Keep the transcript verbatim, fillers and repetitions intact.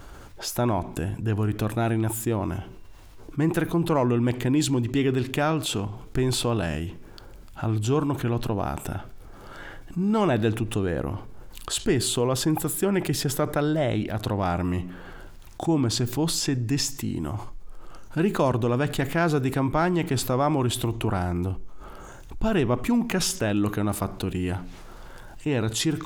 Stanotte devo ritornare in azione. Mentre controllo il meccanismo di piega del calcio, penso a lei, al giorno che l'ho trovata. Non è del tutto vero. Spesso ho la sensazione che sia stata lei a trovarmi, come se fosse destino. Ricordo la vecchia casa di campagna che stavamo ristrutturando. Pareva più un castello che una fattoria. Era circondato